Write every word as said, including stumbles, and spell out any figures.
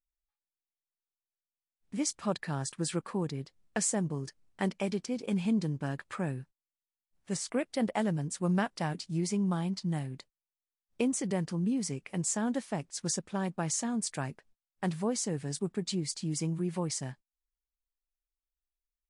This podcast was recorded, assembled, and edited in Hindenburg Pro. The script and elements were mapped out using MindNode. Incidental music and sound effects were supplied by Soundstripe, and voiceovers were produced using Revoicer.